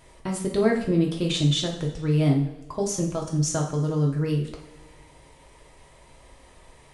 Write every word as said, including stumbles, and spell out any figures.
As the door of communication shut the three in, Coulson felt himself a little aggrieved.